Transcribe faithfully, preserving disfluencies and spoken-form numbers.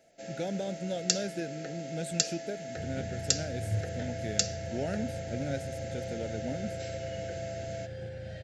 Gunbound no, no, es de, no es un shooter en primera persona, es como que Worms. ¿Alguna vez escuchaste hablar de Worms?